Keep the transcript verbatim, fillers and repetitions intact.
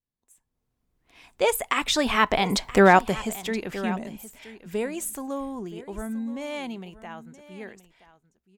This actually happened this actually throughout the happened history of humans, history of very humans. slowly very over slowly, many, many over thousands many, of years.